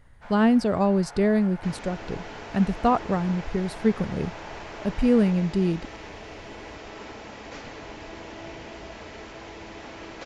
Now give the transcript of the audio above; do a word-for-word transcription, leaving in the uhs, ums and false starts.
Lines are always daringly constructed, and the thought rhyme appears frequently, appealing indeed.